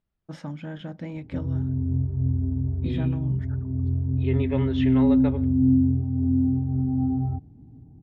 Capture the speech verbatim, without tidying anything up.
já já tem aquela e já E não já não e a nível nacional acaba